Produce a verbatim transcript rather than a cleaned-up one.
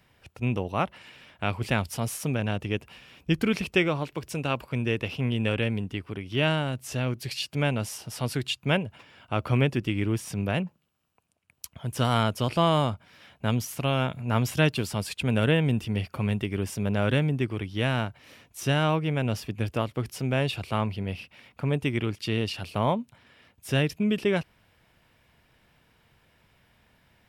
хатан дуугаар хүлээн авч сонссон байна. Тэгээд нэвтрүүлэгтэйгээ холбогдсон та бүхэндээ дахин энэ орой мэндийг хүргье. За үзэгчд маань бас сонсогчд маань комментүүдийг ирүүлсэн байна. За золоо намсра намсраач сонсогч маань орой мэнд хэмээх комментиг ирүүлсэн байна. Орой мэндийг хүргье. За огийн маань бас биднэртэй холбогдсон байна. Шалом хэмээх комментиг ирүүлжээ. Шалом. За Эрдэнэ билег